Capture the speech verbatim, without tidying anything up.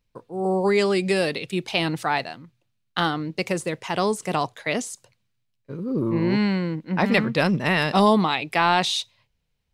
really good if you pan fry them um, because their petals get all crisp. Ooh, mm, mm-hmm. I've never done that. Oh my gosh.